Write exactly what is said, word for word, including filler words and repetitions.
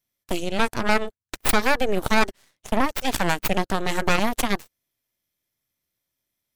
פעילות עולם קצרה במיוחד שלא הצליחה להציל אותו מהבעיות שעד